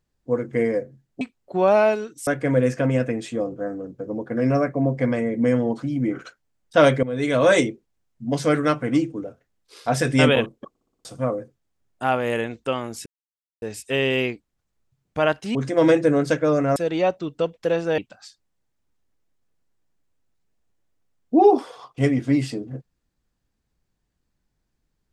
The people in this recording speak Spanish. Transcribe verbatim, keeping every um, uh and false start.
porque ¿Y cuál? nada que merezca mi atención realmente, como que no hay nada como que me, me motive, ¿sabes? Que me diga, hey, vamos a ver una película. Hace A ver, tiempo, ¿sabes? a ver, entonces, eh, para ti Últimamente no han sacado nada. sería tu top tres de favoritas. Uf, qué difícil.